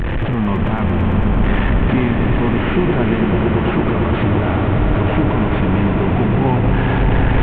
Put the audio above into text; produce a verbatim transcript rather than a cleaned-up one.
notable, que por su talento, por su capacidad, por su conocimiento ocupó